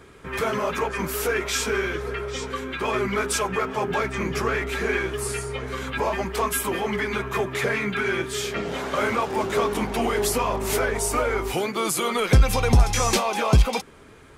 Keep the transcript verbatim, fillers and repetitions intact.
Penner droppen Fake Shit, Dolmetscher, Rapper, biken Drake-Hits. Warum tanzt du rum wie ne Cocaine-Bitch? Ein Uppercut und du hebst ab, Facelift. Hundesöhne rennen vor dem Halbkanadier, ich komme